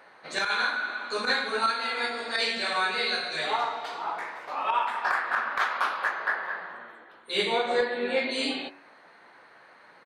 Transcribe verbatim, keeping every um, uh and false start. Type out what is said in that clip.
जाना तुम्हें बुलाने में तो कई जमाने लग गए। एक और कि